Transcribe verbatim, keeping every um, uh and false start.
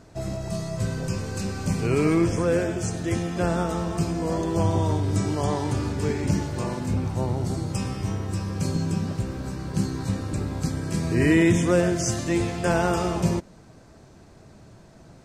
Who's resting now a long, long way from home? He's resting now